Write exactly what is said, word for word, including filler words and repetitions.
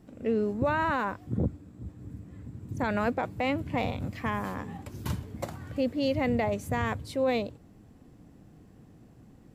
หรือว่าสาวน้อยปะแป้งแผลงค่ะพี่ๆท่านใดทราบช่วย